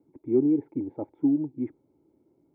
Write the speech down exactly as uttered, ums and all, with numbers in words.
K pionýrským savcům již